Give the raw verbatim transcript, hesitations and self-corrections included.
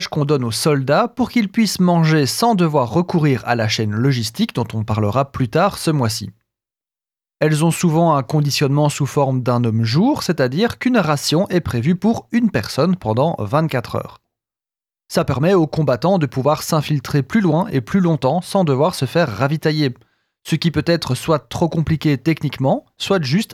qu'on donne aux soldats pour qu'ils puissent manger sans devoir recourir à la chaîne logistique dont on parlera plus tard ce mois-ci. Elles ont souvent un conditionnement sous forme d'un homme-jour, c'est-à-dire qu'une ration est prévue pour une personne pendant vingt-quatre heures. Ça permet aux combattants de pouvoir s'infiltrer plus loin et plus longtemps sans devoir se faire ravitailler, ce qui peut être soit trop compliqué techniquement, soit juste